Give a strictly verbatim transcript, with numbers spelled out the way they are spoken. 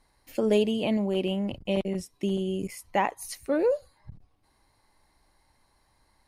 For lady-in-waiting is the Statsfru.